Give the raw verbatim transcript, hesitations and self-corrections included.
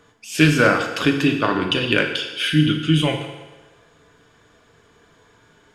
César, traité par le Gaillac, fut de plus en plus